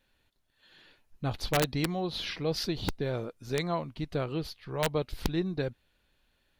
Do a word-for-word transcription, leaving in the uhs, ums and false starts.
Nach zwei Demos schloss sich der Sänger und Gitarrist Robert Flynn der